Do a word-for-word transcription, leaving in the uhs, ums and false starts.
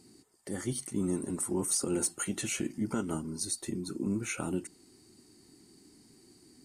Der Richtlinienentwurf soll das britische Übernahmesystem so unbeschadet